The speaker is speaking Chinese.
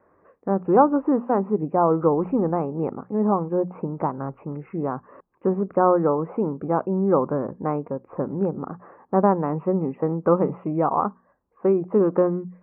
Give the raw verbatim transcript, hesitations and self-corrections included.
那主要就是算是比较柔性的那一面嘛，因为通常就是情感啊、情绪啊，就是比较柔性、比较阴柔的那一个层面嘛。那当然男生女生都很需要啊，所以这个跟